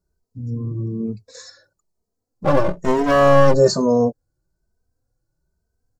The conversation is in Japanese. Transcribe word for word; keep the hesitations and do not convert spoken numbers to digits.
うーん。まあ、映画でその、